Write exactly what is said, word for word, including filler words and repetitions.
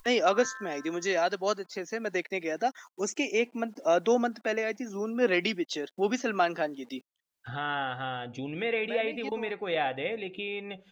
नहीं, अगस्त में आई थी, मुझे याद है बहुत अच्छे से, मैं देखने गया था। उसके एक मंथ अ, दो मंथ पहले आई थी जून में रेडी पिक्चर, वो भी सलमान खान की थी। हाँ हाँ, जून में रेडी आई मैंने थी ये वो तो मेरे को याद है, लेकिन